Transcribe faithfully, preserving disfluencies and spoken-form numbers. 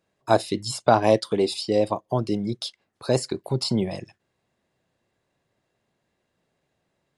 a fait disparaître les fièvres endémiques presque continuelles.